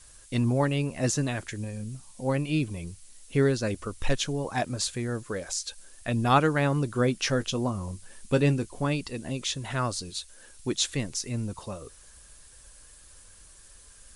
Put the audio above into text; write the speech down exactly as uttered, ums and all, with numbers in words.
In morning as in afternoon, or in evening, here is a perpetual atmosphere of rest, and not around the great church alone, but in the quaint and ancient houses which fence in the close.